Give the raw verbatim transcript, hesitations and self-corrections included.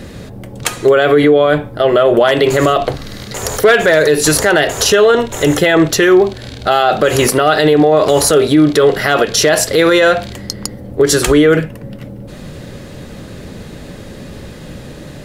whatever you are, I don't know, winding him up. Fredbear is just kind of chilling in cam two, uh, but he's not anymore. Also, you don't have a chest area, which is weird.